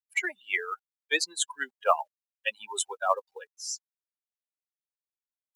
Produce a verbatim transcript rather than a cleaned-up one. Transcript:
After a year, business grew dull, and he was without a place.